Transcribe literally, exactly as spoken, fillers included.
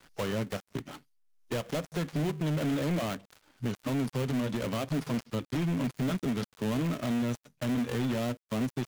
Feuergastgeber. Der Platz der Knoten im M und A-Markt. Wir schauen uns heute mal die Erwartungen von Strategen und Finanzinvestoren an das M und A-Jahr zwanzig